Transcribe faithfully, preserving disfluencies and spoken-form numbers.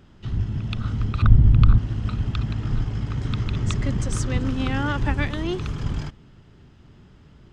It's good to swim here, apparently.